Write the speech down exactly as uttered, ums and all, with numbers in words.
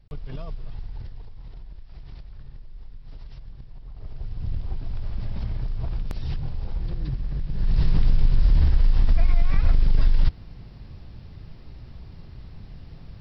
Fue pelado por ahí.